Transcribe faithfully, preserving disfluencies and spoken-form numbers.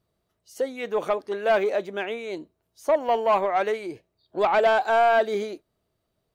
سيد خلق الله أجمعين صلى الله عليه وعلى آله